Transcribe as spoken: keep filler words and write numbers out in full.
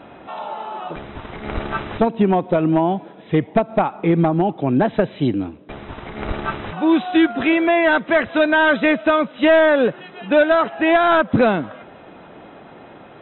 Sentimentalement, c'est papa et maman qu'on assassine. Vous supprimez un personnage essentiel de leur théâtre.